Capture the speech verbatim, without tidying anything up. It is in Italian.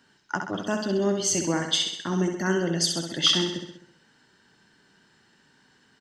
Ha portato nuovi seguaci, aumentando la sua crescente